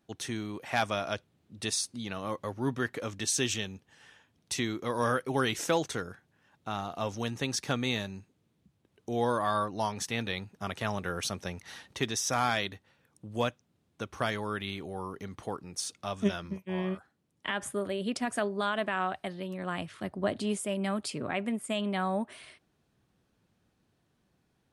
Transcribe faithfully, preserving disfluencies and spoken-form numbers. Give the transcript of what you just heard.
to have a, a dis, you know, a, a rubric of decision to, or or a filter uh, of when things come in or are long-standing on a calendar or something to decide what the priority or importance of them mm-hmm. are. Absolutely. He talks a lot about editing your life. Like, what do you say no to? I've been saying no